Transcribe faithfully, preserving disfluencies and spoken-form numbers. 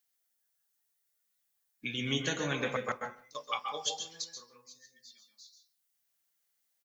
Limita con el departamento Apóstoles, Provincias y Misiones.